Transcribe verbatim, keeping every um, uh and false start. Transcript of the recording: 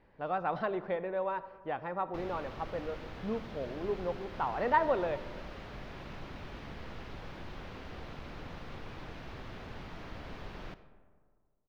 แล้วก็สามารถรีเควสได้ด้วยว่าอยากให้ผ้าปูที่นอนเนี่ยพับเป็นรูปหงส์รูปนกรูปเต่าอันนี้ได้หมดเลย